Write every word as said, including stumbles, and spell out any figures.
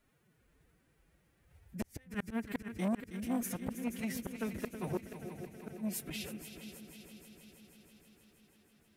Anything sufficiently special.